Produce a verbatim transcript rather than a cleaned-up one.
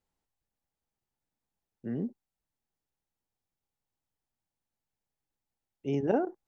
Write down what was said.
مم. ايه ده؟